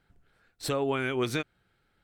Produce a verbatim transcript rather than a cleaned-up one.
So when it was in